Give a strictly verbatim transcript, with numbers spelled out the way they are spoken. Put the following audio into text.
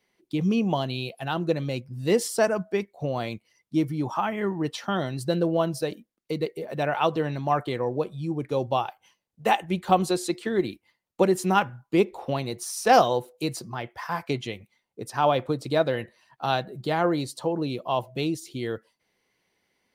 give me money and I'm going to make this set of Bitcoin give you higher returns than the ones that, that are out there in the market or what you would go buy. That becomes a security, but it's not Bitcoin itself. It's my packaging. It's how I put it together. And uh, Gary is totally off base here.